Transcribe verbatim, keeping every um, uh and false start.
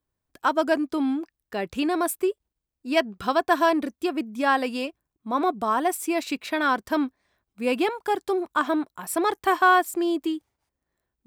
अवगन्तुं कठिनम् अस्ति यत् भवतः नृत्यविद्यालये मम बालस्य शिक्षणार्थं व्ययं कर्तुम् अहं असमर्थः अस्मि इति।